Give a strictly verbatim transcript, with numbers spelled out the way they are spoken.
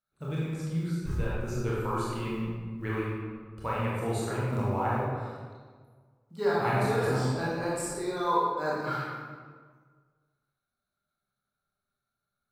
A big excuse is that this is their first game really playing at full strength in a while. Yeah, I and it understand is, some and it's you know, and